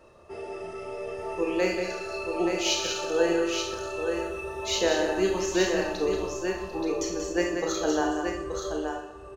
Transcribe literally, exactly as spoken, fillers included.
הולך, ומשתחרר, שהאוויר עוזב אותו ומתמזג בחלל.